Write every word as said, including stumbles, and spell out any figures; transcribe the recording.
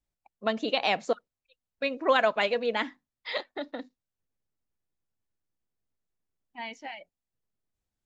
บางทีก็แอบสดวิ่งพรวดออกไปก็มีนะใช่ใช่